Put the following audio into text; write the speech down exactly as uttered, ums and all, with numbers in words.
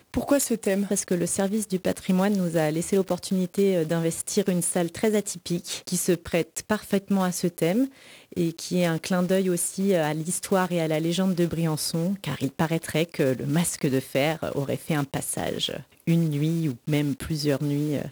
Pourquoi ce thème ? Parce que le service du patrimoine nous a laissé l'opportunité d'investir une salle très atypique qui se prête parfaitement à ce thème et qui est un clin d'œil aussi à l'histoire et à la légende de Briançon, car il paraîtrait que le masque de fer aurait fait un passage une nuit ou même plusieurs nuits